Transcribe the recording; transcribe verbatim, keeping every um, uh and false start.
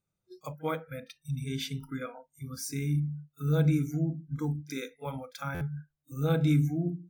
appointment in Haitian Creole. You will say rendezvous docteur. One more time. Rendezvous